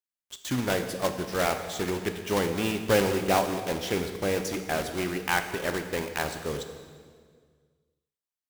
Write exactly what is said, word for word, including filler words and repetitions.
two nights of the draft, so you'll get to join me, Brandon Lee Gouton, and Seamus Clancy as we react to everything as it goes.